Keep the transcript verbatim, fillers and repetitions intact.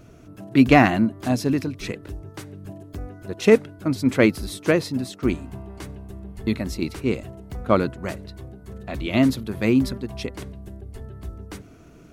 began as a little chip. The chip concentrates the stress in the screen. You can see it here, colored red, at the ends of the veins of the chip.